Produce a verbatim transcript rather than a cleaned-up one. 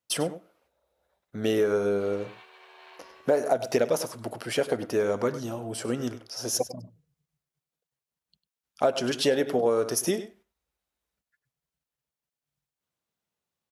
Mais euh, bah, habiter là-bas, ça coûte beaucoup plus cher qu'habiter à Bali hein, ou sur une île. Ça, c'est certain. Ah, tu veux juste y aller pour euh, tester?